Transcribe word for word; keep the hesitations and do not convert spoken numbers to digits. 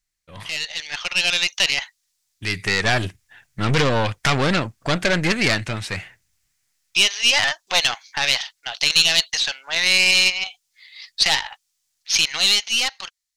El, el mejor regalo de la historia. Literal. No, pero está bueno. ¿Cuánto eran diez días entonces? Diez días, bueno, a ver, no, técnicamente son nueve, o sea, sí, nueve días